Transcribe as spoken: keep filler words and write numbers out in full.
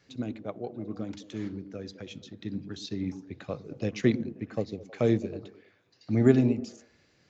to make about what we were going to do with those patients who didn't receive because their treatment because of COVID. And we really need to